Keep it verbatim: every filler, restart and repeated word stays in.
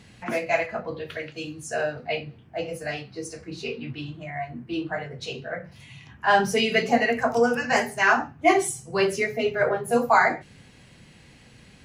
I got a couple different things, so I, I guess that I just appreciate you being here and being part of the chamber. Um, so you've attended a couple of events now. Yes. What's your favorite one so far?